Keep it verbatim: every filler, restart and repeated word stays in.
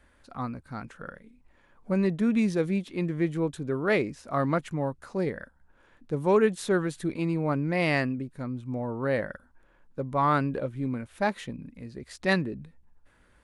On the contrary, when the duties of each individual to the race are much more clear, devoted service to any one man becomes more rare. The bond of human affection is extended.